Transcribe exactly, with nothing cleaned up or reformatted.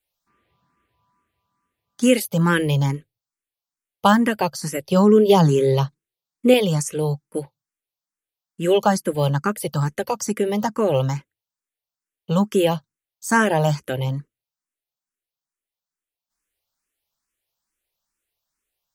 Kirsti Manninen. Panda-kaksoset joulun jäljillä. Neljäs luukku. Julkaistu vuonna kaksituhattakaksikymmentäkolme. Lukija Saara Lehtonen.